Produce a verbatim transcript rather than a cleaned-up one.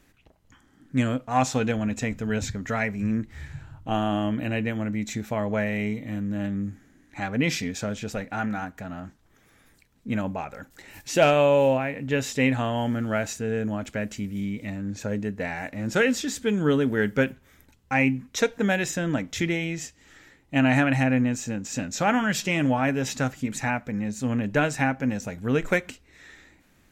you know, also I didn't want to take the risk of driving, um, and I didn't want to be too far away and then have an issue. So I was just like, I'm not gonna, you know, bother. So I just stayed home and rested and watched bad T V. And so I did that. And so it's just been really weird, but I took the medicine like two days and I haven't had an incident since. So I don't understand why this stuff keeps happening. Is when it does happen, it's like really quick